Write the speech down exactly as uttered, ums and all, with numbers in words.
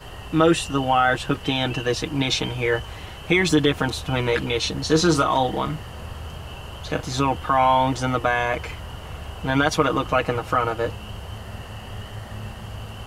most of the wires hooked into this ignition here. Here's the difference between the ignitions. This is the old one. It's got these little prongs in the back, and then that's what it looked like in the front of it.